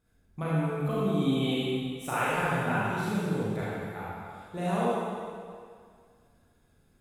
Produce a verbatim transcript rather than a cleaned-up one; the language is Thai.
มันก็มีสายทางต่างๆที่เชื่อมโยงกันนะครับแล้ว